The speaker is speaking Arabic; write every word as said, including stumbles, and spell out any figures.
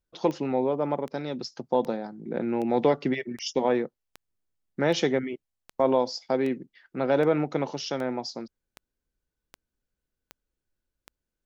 ندخل في الموضوع ده مرة تانية باستفاضة يعني، لأنه موضوع كبير مش صغير. ماشي يا جميل. خلاص حبيبي، أنا غالبا ممكن أخش أنام أصلا.